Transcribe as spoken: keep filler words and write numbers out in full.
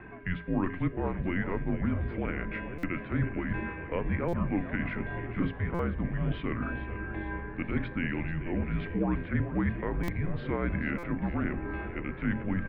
Use for a clip-on weight on the rim flange and a tape weight on the outer location just behind the wheel centers. The next thing you'll need is for a tape weight on the inside edge of the rim and a tape weight